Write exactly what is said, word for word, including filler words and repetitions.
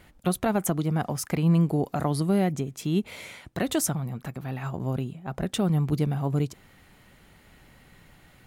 Rozprávať sa budeme o skríningu rozvoja detí. Prečo sa o ňom tak veľa hovorí a prečo o ňom budeme hovoriť?